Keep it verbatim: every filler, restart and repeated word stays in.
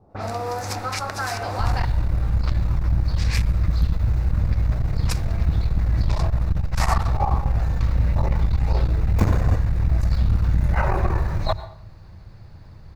เออฉันก็เข้าใจแต่ว่าแบบ